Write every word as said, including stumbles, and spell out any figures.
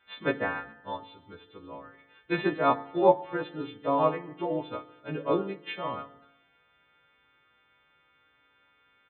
Madame, answered Mister Lorry, this is our poor prisoner's darling daughter and only child.